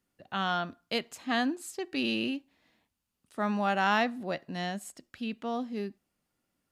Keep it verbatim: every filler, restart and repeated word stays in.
um, it tends to be, from what I've witnessed, people who